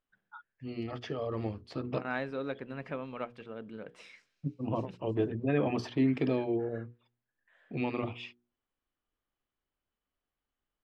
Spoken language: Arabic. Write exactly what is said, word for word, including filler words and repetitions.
مم، رحتش الأهرامات تصدق؟ وانا عايز اقول لك ان انا كمان ما روحتش لغايه دلوقتي. يا نهار أبيض، إزاي نبقى مصريين كده و... وما نروحش؟